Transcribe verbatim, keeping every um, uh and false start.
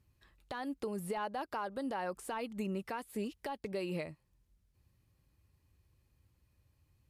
Ton ਤੋਂ ਜ਼ਿਆਦਾ carbon dioxide ਦੀ ਨਿਕਾਸੀ ਘਟ ਗਈ ਹੈ।